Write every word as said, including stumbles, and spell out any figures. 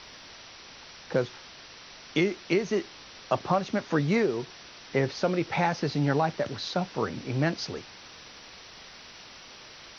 Because is it a punishment for you if somebody passes in your life that was suffering immensely?